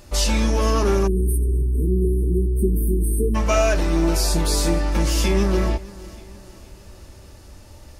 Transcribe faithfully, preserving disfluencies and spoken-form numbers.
She wanna somebody with some superhuman